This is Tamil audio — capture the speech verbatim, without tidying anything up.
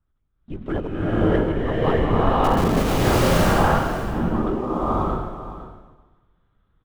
இவ்வளவு